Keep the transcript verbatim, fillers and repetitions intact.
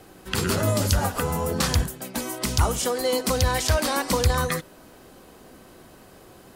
Rosa Kona, au shole kona shona kona.